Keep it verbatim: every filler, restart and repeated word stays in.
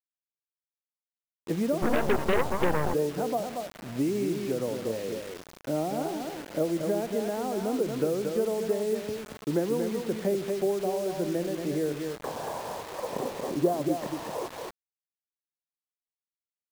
If you don't remember those good old days, how about these good old days? Uh, are we tracking now? Remember those good old days? Remember when we used to pay four dollars a minute to hear... Yeah, yeah.